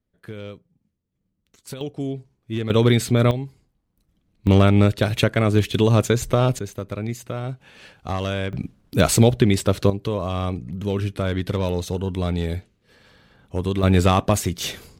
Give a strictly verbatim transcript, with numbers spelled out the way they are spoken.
V celku ideme dobrým smerom, len čaká nás ešte dlhá cesta, cesta trnistá, ale ja som optimista v tomto a dôležitá je vytrvalosť, odhodlanie, odhodlanie zápasiť